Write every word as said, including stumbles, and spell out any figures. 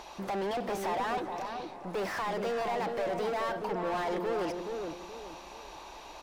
También empezar a dejar de ver a la pérdida como algo del